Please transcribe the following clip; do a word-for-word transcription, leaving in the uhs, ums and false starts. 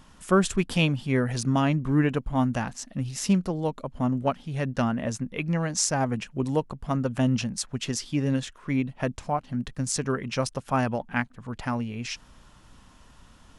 First we came here, his mind brooded upon that, and he seemed to look upon what he had done as an ignorant savage would look upon the vengeance which his heathenish creed had taught him to consider a justifiable act of retaliation.